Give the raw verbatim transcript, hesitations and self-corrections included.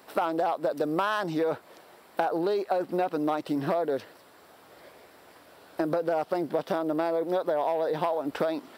found out that the mine here at Lee opened up in nineteen hundred. And but I think by the time the mine opened up, they were already hauling train,